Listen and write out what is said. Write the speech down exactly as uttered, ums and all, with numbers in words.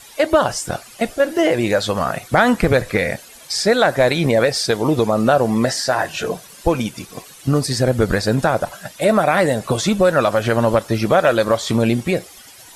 e basta, e perdevi casomai. Ma anche perché se la Carini avesse voluto mandare un messaggio politico non si sarebbe presentata. Emma Raiden così poi non la facevano partecipare alle prossime Olimpiadi.